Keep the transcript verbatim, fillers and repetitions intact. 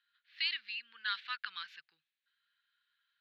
ਫਿਰ ਵੀ ਮੁਨਾਫਾ ਕਮਾ ਸਕੋ।